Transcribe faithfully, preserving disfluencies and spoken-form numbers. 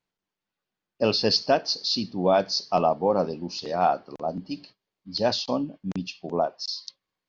Els estats situats a la vora de l'oceà Atlàntic ja són mig poblats.